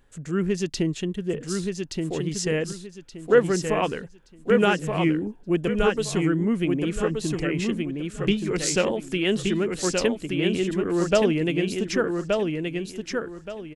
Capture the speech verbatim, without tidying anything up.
drew his attention to this. Drew his attention for he said, Reverend Father, do not view with the purpose of removing me from temptation. Be yourself the instrument for tempting me into a rebellion against the church. Rebellion against the church.